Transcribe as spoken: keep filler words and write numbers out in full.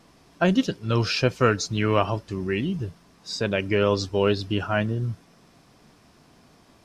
“I didn't know shepherds knew how to read,” said a girl's voice behind him.